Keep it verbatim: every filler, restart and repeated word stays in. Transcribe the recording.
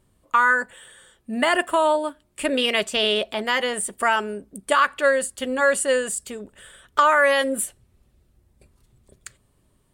our medical community, and that is from doctors to nurses to R Ns,